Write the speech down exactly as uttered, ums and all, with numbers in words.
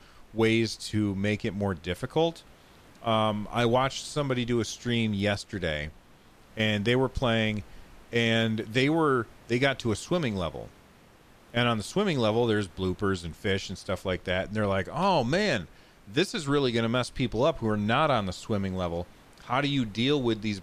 ways to make it more difficult. Um, I watched somebody do a stream yesterday, and they were playing, and they were they got to a swimming level, and on the swimming level there's bloopers and fish and stuff like that, and they're like, oh man, this is really going to mess people up who are not on the swimming level. How do you deal with these